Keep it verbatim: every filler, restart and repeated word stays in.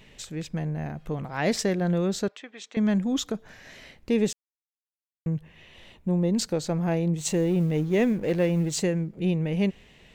Hvis man er på en rejse eller noget, så typisk det, man husker, det er hvis nogle mennesker, som har inviteret en med hjem, eller inviteret en med hen.